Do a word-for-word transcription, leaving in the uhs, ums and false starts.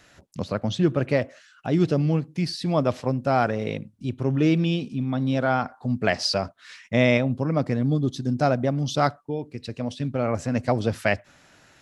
lo straconsiglio perché aiuta moltissimo ad affrontare i problemi in maniera complessa. È un problema che nel mondo occidentale abbiamo un sacco, che cerchiamo sempre la relazione causa-effetto.